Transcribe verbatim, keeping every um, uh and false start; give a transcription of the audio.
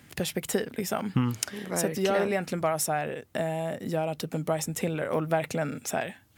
perspektiv liksom. Mm. Så att jag vill egentligen bara så här, eh, göra typ en Bryson Tiller och verkligen så här